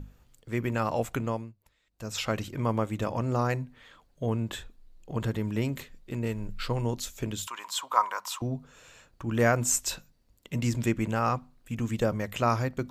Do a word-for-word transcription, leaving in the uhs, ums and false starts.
Webinar aufgenommen. Das schalte ich immer mal wieder online und unter dem Link in den Shownotes findest du den Zugang dazu. Du lernst in diesem Webinar, wie du wieder mehr Klarheit bekommst,